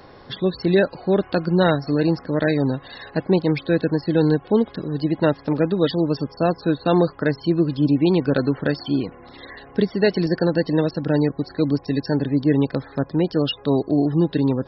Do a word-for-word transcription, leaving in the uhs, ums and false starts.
шло в селе Хортогна Заларинского района. Отметим, что этот населенный пункт в две тысячи девятнадцатом году вошел в ассоциацию самых красивых деревень и городов России. Председатель Законодательного собрания Иркутской области Александр Ведерников отметил, что у внутреннего